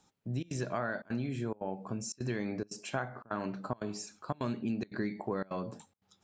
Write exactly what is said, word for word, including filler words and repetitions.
These are unusual considering the Strach-crowned coins common in the Greek world.